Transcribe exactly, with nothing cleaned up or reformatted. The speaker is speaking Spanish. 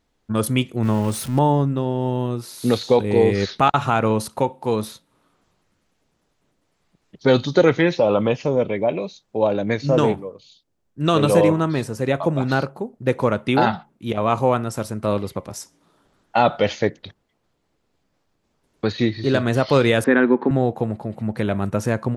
Unos, mi- unos Unos monos, eh, cocos. pájaros, cocos. ¿Pero tú te refieres a la mesa de regalos o a la mesa de No, los no, de no sería una los mesa, sería como un papás? arco decorativo Ah, y abajo van a estar sentados los papás. ah, perfecto. Pues sí, sí, Y la sí. mesa podría ser algo como, como, como, como que la manta sea como